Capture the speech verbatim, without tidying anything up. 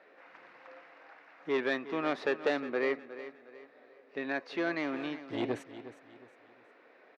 Il ventuno settembre le Nazioni Unite